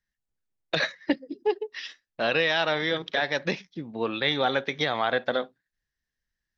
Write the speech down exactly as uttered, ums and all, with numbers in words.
अरे यार, अभी हम क्या कहते हैं कि बोलने ही वाले थे कि हमारे तरफ